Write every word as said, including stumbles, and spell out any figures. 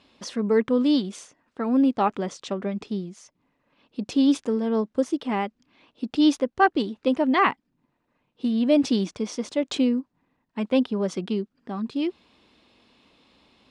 As for Bertolise, for only thoughtless children tease. He teased the little pussycat. He teased the puppy. Think of that. He even teased his sister too. I think he was a goop, don't you?